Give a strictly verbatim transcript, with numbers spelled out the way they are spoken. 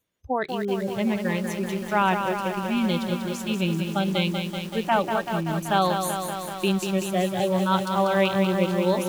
Poor illegal immigrants who do fraud or take advantage of receiving the funding without working themselves. Veenstra says, I will not tolerate individuals